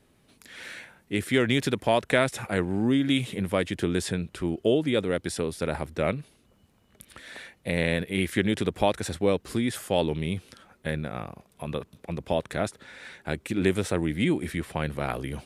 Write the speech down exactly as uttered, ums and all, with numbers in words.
If you're new to the podcast, I really invite you to listen to all the other episodes that I have done. And if you're new to the podcast as well, please follow me and uh, on the on the podcast. Uh, leave us a review if you find value.